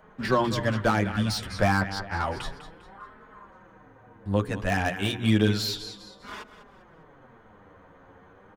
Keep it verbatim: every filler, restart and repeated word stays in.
Drones are going to die. Beast backs out. Look at that. Eight mutas.